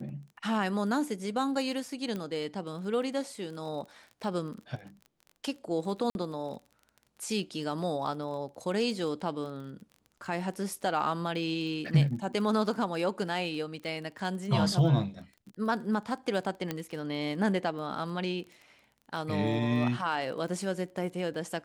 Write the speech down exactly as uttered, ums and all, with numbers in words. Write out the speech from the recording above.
ね。はい、もうなんせ地盤が緩すぎるので、多分フロリダ州の多分はい。結構ほとんどの地域がもうあの、これ以上多分開発したらあんまりね、建物とかも良くないよみたいな感じにあ、は多分、そうなんだ。ま、まあ、立ってるは立ってるんですけどね。なんで多分あんまり、あのーへえ。はい、私は絶対手を出したく